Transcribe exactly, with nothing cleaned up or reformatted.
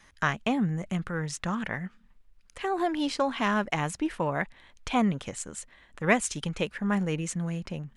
I am the emperor's daughter. Tell him he shall have, as before, ten kisses. The rest he can take from my ladies-in-waiting.